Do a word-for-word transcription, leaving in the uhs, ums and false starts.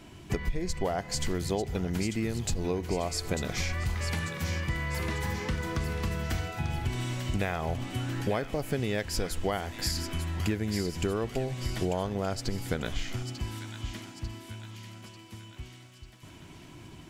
The paste wax to result in a medium to low gloss finish. Now, wipe off any excess wax, giving you a durable, long-lasting finish.